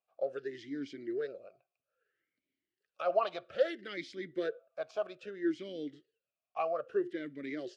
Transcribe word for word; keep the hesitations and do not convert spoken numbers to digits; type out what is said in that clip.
over these years in New England. I want to get paid nicely, but at seventy-two years old, I want to prove to everybody else